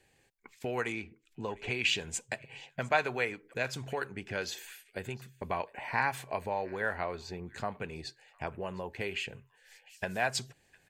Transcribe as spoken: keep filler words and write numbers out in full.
forty locations. And by the way, that's important because I think about half of all warehousing companies have one location. And that's